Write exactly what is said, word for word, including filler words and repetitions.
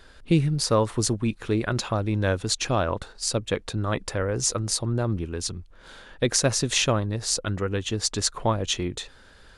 He himself was a weakly and highly nervous child, subject to night terrors and somnambulism, excessive shyness and religious disquietude.